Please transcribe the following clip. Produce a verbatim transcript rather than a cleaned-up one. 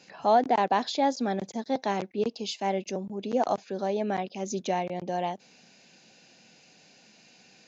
ها در بخشی از مناطق غربی کشور جمهوری آفریقای مرکزی جریان دارد.